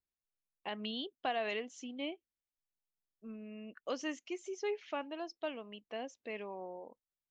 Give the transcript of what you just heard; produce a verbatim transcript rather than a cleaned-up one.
A mí, para ver el cine, mm, o sea, es que sí soy fan de las palomitas, pero